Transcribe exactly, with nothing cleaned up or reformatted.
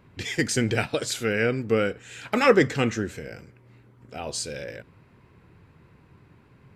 Dixon Dallas fan, but I'm not a big country fan, I'll say.